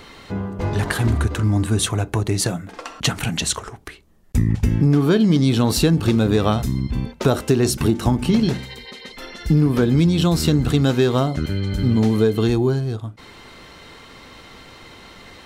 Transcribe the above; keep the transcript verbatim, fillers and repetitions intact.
La crème que tout le monde veut sur la peau des hommes. Gianfrancesco Lupi. Nouvelle mini gentienne Primavera. Partez l'esprit tranquille. Nouvelle mini gentienne Primavera. Mauvais vrai wear.